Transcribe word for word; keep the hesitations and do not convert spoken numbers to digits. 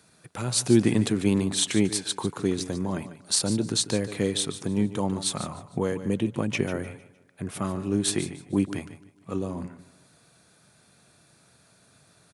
They passed through the intervening streets as quickly as they might, ascended the staircase of the new domicile, where admitted by Jerry, and found Lucy weeping, alone.